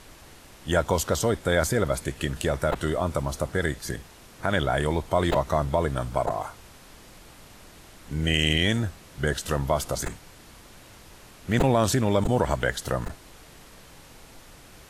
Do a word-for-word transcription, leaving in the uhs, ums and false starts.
Ja koska soittaja selvästikin kieltäytyi antamasta periksi, hänellä ei ollut paljoakaan valinnanvaraa. Niin, Bäckström vastasi. Minulla on sinulle murha, Bäckström.